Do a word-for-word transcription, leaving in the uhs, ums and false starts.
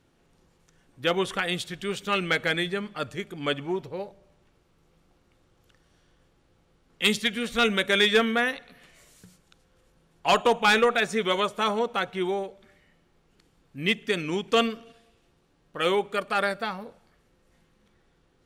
जब उसका institutional mechanism अधिक मजबूत हो, इंस्टीट्यूशनल मैकेनिज्म में ऑटो पायलट ऐसी व्यवस्था हो ताकि वो नित्य नूतन प्रयोग करता रहता हो,